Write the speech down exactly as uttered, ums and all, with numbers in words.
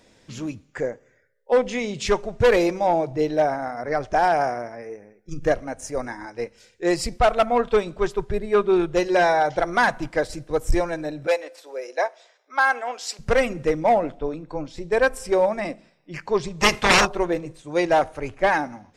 Zwick. Oggi ci occuperemo della realtà eh, internazionale. Eh, si parla molto in questo periodo della drammatica situazione nel Venezuela, ma non si prende molto in considerazione il cosiddetto altro Venezuela africano,